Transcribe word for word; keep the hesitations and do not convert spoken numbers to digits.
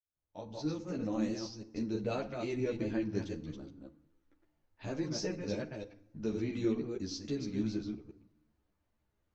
Observe the noise in the dark area behind the gentleman. Having said that, the video is still usable.